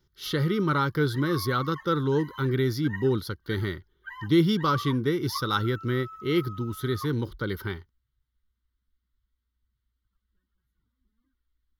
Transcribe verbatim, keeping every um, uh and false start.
شہری مراکز میں زیادہ تر لوگ انگریزی بول سکتے ہیں، دیہی باشندے اس صلاحیت میں ایک دوسرے سے مختلف ہیں۔